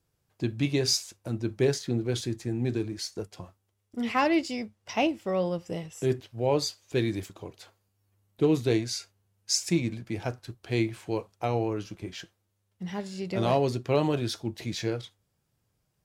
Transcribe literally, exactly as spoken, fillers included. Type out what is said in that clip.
the biggest and the best university in Middle East at that time. How did you pay for all of this? It was very difficult. Those days, still, we had to pay for our education. And how did you do and it? And I was a primary school teacher.